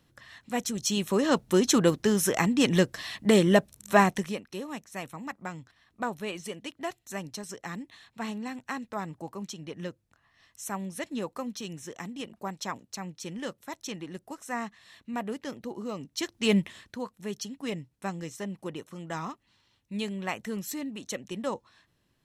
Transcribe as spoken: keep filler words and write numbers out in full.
và chủ trì phối hợp với chủ đầu tư dự án điện lực để lập và thực hiện kế hoạch giải phóng mặt bằng, bảo vệ diện tích đất dành cho dự án và hành lang an toàn của công trình điện lực. Song rất nhiều công trình dự án điện quan trọng trong chiến lược phát triển điện lực quốc gia mà đối tượng thụ hưởng trước tiên thuộc về chính quyền và người dân của địa phương đó, nhưng lại thường xuyên bị chậm tiến độ,